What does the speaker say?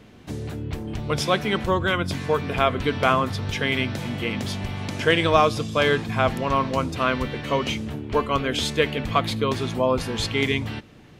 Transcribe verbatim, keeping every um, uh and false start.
When selecting a program, it's important to have a good balance of training and games. Training allows the player to have one-on-one time with the coach, work on their stick and puck skills as well as their skating.